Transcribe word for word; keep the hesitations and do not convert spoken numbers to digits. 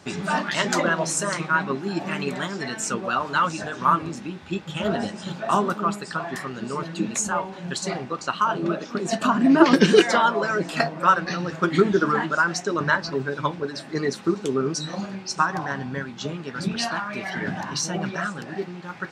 Andrew Rannells sang I Believe, and he landed it so well, now he's Mitt Romney's V P candidate. All across the country, from the north to the south, they're singing books of hottie with a crazy potty mouth. John Larroquette brought an eloquent moon to the room, but I'm still imagining him at home with his, in his Fruit Balloons. Spider-Man and Mary Jane gave us perspective here. They sang a ballad, we didn't need our